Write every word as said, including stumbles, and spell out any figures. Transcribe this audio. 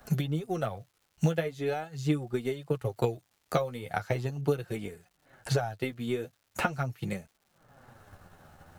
बिनि उनाव मोदाइजोआ जिउ गैयै गथ'खौ गावनि आखाइजों बोर होयो जाहाथे बियो थांखांफिनो।